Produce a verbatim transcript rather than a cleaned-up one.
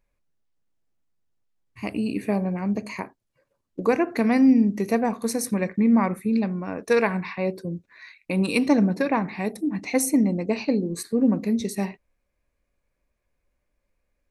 حقيقي فعلا عندك حق. وجرب كمان تتابع قصص ملاكمين معروفين لما تقرأ عن حياتهم. يعني انت لما تقرأ عن حياتهم هتحس ان النجاح اللي وصلوا له ما كانش سهل.